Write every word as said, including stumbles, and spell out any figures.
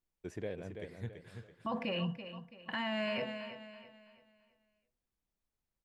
Decir adelante. Ok. Eh,